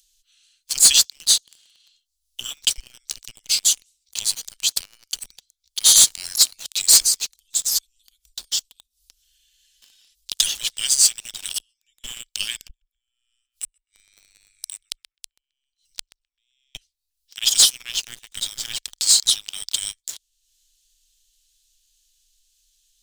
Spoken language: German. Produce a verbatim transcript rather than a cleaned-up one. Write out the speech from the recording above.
verzichten muss. Und mein Papa eine Schüssel, die sagt, habe ich da drin. Das ist aber jetzt auch, die ist jetzt nicht groß, das sind Reckentaschen drin. Da habe ich meistens dann noch entweder Armlinge, Bein, wenn ich das vorne nicht wegkriege, also ich packe das in so ein Leute.